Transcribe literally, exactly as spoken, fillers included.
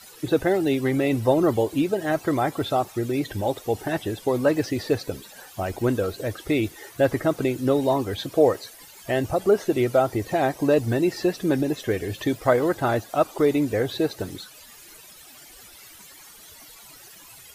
Games apparently remained vulnerable even after Microsoft released multiple patches for legacy systems, like Windows X P, that the company no longer supports. And publicity about the attack led many system administrators to prioritize upgrading their systems.